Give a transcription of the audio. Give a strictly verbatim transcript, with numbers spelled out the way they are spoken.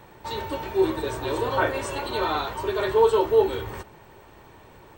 トップをいくですね、小田のペース的にはそれから表情、フォーム